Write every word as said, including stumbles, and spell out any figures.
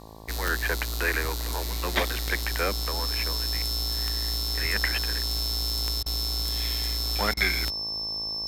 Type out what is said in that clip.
We're accepting the daily Oklahoma. No one has picked it up. No one has shown any any interest in it. When did it